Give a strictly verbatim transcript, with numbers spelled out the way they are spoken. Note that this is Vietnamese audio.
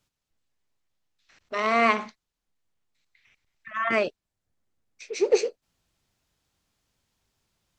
Ba, hai.